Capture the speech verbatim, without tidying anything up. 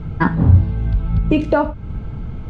TikTok